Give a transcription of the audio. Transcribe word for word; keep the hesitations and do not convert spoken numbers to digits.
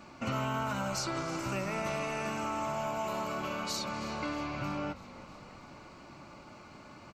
Más